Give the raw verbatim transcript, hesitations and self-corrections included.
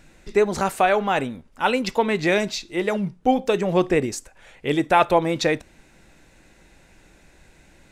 Temos Rafael Marinho. Além de comediante, ele é um puta de um roteirista. Ele tá atualmente aí